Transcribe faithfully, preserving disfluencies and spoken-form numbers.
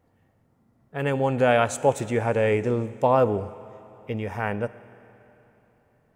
And then one day I spotted you had a little Bible in your hand.